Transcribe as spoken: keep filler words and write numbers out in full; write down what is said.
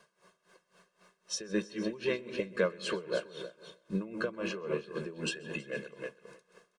Se distribuyen en cabezuelas, nunca mayores de un centímetro.